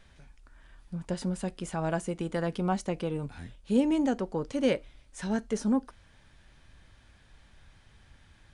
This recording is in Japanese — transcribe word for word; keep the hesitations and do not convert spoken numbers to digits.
私もさっき触らせていただきましたけれども、はい、平面だとこう手で触ってその